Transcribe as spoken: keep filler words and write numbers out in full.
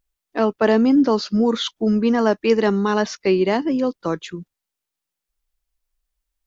El parament dels murs combina la pedra mal escairada i el totxo.